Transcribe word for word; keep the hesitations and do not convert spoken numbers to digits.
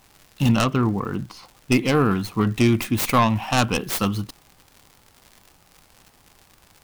In other words, the errors were due to strong habit substitution.